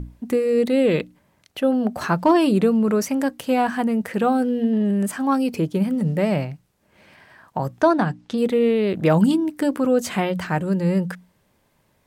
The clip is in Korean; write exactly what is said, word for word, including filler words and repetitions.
들을 좀 과거의 이름으로 생각해야 하는 그런 상황이 되긴 했는데 어떤 악기를 명인급으로 잘 다루는